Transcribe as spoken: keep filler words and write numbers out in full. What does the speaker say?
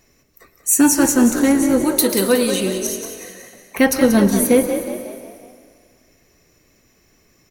cent soixante-treize route des Religieuses, quatre-vingt-dix-sept